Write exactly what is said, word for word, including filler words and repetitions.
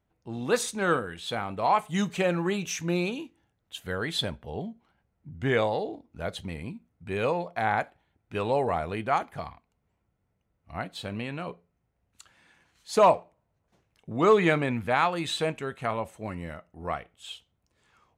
Listeners, sound off. You can reach me. It's very simple. Bill, that's me, Bill at bill o'reilly dot com. All right, send me a note. So, William in Valley Center, California writes,